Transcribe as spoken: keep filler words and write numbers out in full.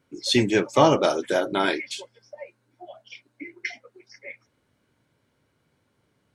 seemed to have thought about it that night.